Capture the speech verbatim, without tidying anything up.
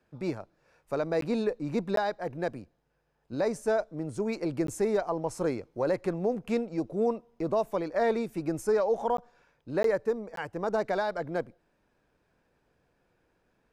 بيها. فلما يجي يجيب لاعب أجنبي ليس من ذوي الجنسية المصرية ولكن ممكن يكون إضافة للأهلي في جنسية أخرى لا يتم اعتمادها كلاعب أجنبي،